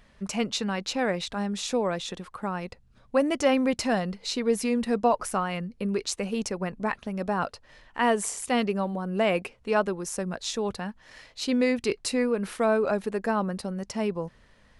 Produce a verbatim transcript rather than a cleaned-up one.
intention I cherished, I am sure I should have cried. When the dame returned, she resumed her box iron, in which the heater went rattling about, as, standing on one leg, the other was so much shorter, she moved it to and fro over the garment on the table.